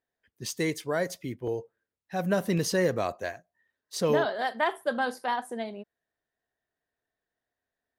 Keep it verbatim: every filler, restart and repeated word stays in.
The states' rights people have nothing to say about that. So no, that, that's the most fascinating.